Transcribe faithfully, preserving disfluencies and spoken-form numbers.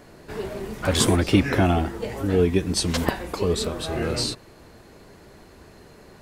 I just want to keep kind of really getting some close-ups of this.